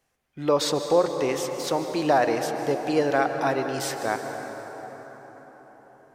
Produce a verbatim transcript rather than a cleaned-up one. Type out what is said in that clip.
Los soportes son pilares de piedra arenisca.